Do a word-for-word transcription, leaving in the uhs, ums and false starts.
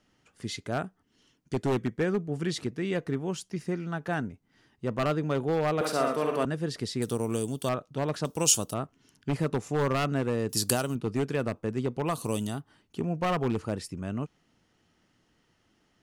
φυσικά και του επίπεδου που βρίσκεται ή ακριβώς τι θέλει να κάνει. Για παράδειγμα, εγώ άλλαξα, τώρα το ανέφερες και εσύ για το ρολόι μου, το, το άλλαξα πρόσφατα. Είχα το Forerunner της Garmin το δύο τριάντα πέντε για πολλά χρόνια και ήμουν πάρα πολύ ευχαριστημένος.